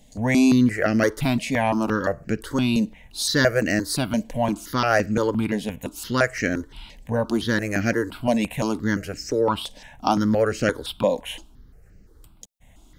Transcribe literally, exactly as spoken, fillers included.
range on my potentiometer of between seven and seven point five millimeters of deflection, representing one hundred twenty kilograms of force on the motorcycle spokes.